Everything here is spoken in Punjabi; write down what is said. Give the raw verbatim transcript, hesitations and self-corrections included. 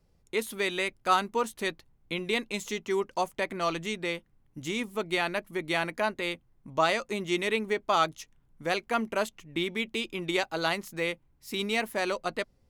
ਇਸ ਵੇਲੇ ਕਾਨਪੁਰ ਸਥਿਤ ਇੰਡੀਅਨ ਇੰਸਟੀਚਿਊਟ ਆਵ੍ ਟੈਕਨਾਲੋਜੀ ਦੇ ਜੀਵ ਵਿਗਿਆਨਕ ਵਿਗਿਆਨਕਾਂ ਤੇ ਬਾਇਓ ਇੰਜੀਨੀਅਰਿੰਗ ਵਿਭਾਗ 'ਚ welcome trust D B T India alliance ਦੇ ਸੀਨੀਅਰ ਫੈਲੋ ਅਤੇ